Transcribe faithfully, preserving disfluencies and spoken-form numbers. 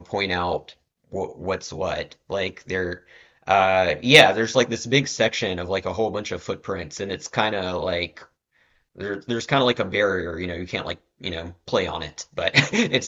point out wh- what's what. Like they're uh yeah, there's like this big section of like a whole bunch of footprints, and it's kind of like there, there's kind of like a barrier, you know, you can't like, you know, play on it, but it's